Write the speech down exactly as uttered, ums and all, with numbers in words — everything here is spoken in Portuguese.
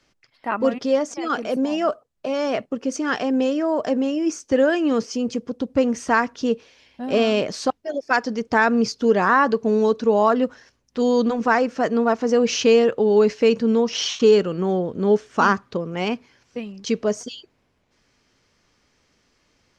Tamanho Porque assim, é ó, que é eles meio falam. é, porque assim, ó, é meio é meio estranho assim, tipo, tu pensar que Aham. é, só pelo fato de estar misturado com outro óleo, tu não vai fa- não vai fazer o cheiro, o efeito no cheiro, no, no Sim, olfato, né? sim. Tipo assim,